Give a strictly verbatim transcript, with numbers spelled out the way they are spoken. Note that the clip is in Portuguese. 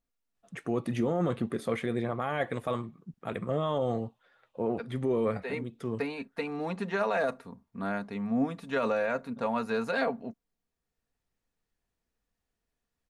Tipo, outro idioma que o pessoal chega da Dinamarca, não fala alemão, ou de boa, é Tem, muito. tem, tem muito dialeto, né? Tem muito dialeto, então às vezes é, o